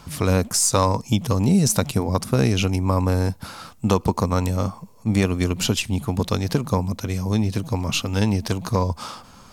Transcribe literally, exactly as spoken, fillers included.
Flexo i to nie jest takie łatwe, jeżeli mamy do pokonania wielu, wielu przeciwników, bo to nie tylko materiały, nie tylko maszyny, nie tylko